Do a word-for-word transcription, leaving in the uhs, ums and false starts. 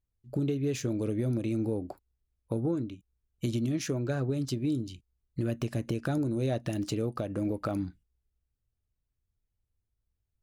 kukunda ebyeshongoro by'omuringo ogu. Obundi egi niyo nshonga ahabw'enki bingi nibateekateeka ngu niwe yatandikireho Kadongo kamwe.